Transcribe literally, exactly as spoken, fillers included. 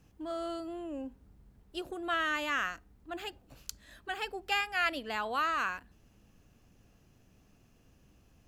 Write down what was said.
มึงอีคุณมายอ่ะมันให้มันให้กูแก้งานอีกแล้วว่า